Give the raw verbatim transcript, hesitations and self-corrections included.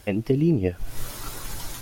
Ende der Linie.